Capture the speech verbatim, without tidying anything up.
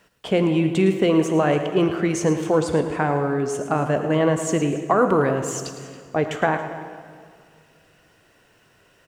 Can you do things like increase enforcement powers of Atlanta City Arborist by track